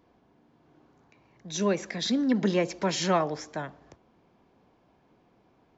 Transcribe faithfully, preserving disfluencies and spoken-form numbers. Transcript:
джой скажи мне блядь пожалуйста